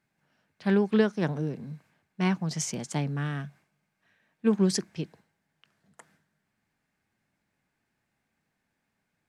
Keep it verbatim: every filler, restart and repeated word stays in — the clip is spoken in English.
ถ้าลูกเลือกอย่างอื่นแม่คงจะเสียใจมากลูกรู้สึกผิด